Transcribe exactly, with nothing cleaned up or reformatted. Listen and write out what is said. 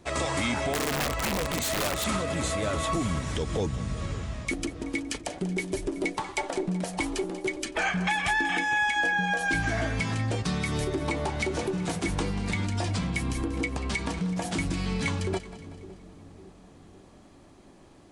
Y por martinoticias y noticias punto com.